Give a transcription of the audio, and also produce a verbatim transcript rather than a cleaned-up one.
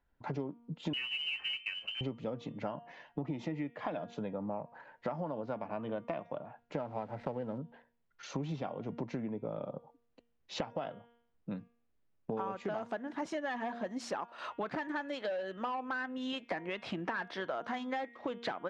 他就就就比较紧张。我可以先去看两次那个猫，然后呢，我再把它那个带回来，这样的话它稍微能熟悉一下，我就不至于那个吓坏了。嗯。好的，反正他现在还很小，我看他那个猫妈咪感觉挺大只的，他应该会长得